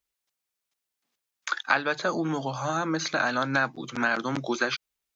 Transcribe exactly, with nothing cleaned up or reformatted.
البته اون موقع‌ها هم مثل الان نبود، مردم گذشت